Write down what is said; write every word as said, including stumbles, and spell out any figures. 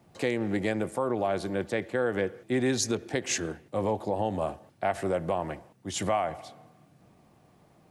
came and began to fertilize it and to take care of it. It is the picture of Oklahoma after that bombing. We survived.